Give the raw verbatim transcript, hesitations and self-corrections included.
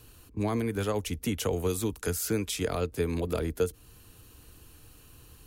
oamenii deja au citit și au văzut că sunt și alte modalități